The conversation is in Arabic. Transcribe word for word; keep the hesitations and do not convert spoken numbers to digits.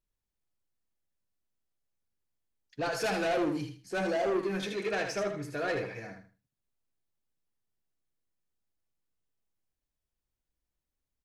لا سهله قوي دي، سهله قوي دي، انا شكلي كده هكسبك مستريح يعني.